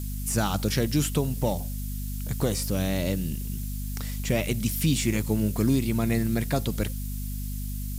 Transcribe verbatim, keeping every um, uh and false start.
cioè giusto un po', e questo è, cioè è difficile comunque. Lui rimane nel mercato per